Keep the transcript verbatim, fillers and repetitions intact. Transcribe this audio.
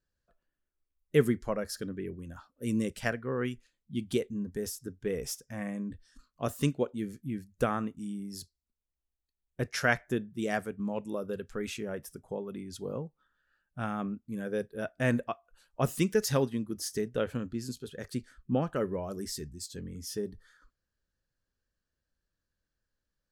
every product's going to be a winner in their category. You're getting the best of the best. And I think what you've you've done is attracted the avid modeler that appreciates the quality as well. Um, you know, that, uh, and I, I think that's held you in good stead though, from a business perspective. Actually, Mike O'Reilly said this to me. He said,